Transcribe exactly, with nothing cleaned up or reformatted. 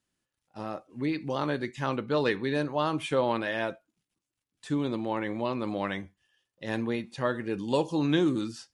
Uh, we wanted accountability. We didn't want them showing at two in the morning, one in the morning, and we targeted local news